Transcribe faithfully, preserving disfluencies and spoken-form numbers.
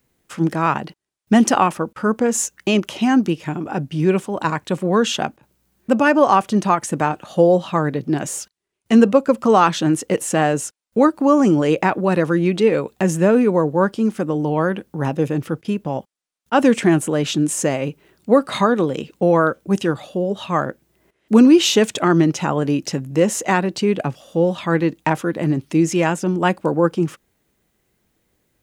from God, meant to offer purpose and can become a beautiful act of worship. The Bible often talks about wholeheartedness. In the book of Colossians, it says, "Work willingly at whatever you do, as though you were working for the Lord rather than for people." Other translations say, "Work heartily," or "with your whole heart." When we shift our mentality to this attitude of wholehearted effort and enthusiasm, like we're working for